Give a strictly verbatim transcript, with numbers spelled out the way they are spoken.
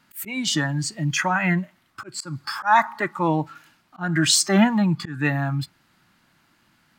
Ephesians and try and put some practical understanding to them.